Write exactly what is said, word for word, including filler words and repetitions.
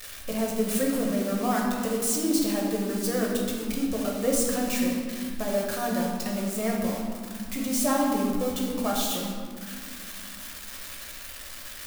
It has been frequently remarked that it seems to have been reserved to the people of this country, by their conduct and example, to decide the important question.